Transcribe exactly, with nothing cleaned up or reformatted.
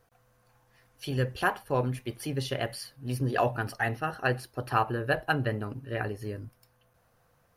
Viele plattformspezifische Apps ließen sich auch ganz einfach als portable Webanwendung realisieren.